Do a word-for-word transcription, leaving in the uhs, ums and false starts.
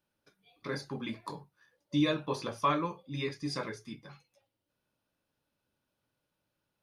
Respubliko, tial post la falo li estis arestita.